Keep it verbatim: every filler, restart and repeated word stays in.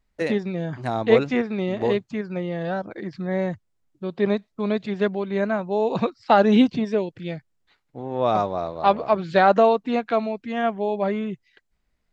चीज नहीं है। हाँ एक बोल। चीज नहीं है, बोल। एक चीज नहीं है यार इसमें। जो तूने तूने चीजें बोली है ना, वो सारी ही चीजें होती हैं। वाह अब वाह वाह अब वाह। अब ज्यादा होती हैं कम होती हैं वो भाई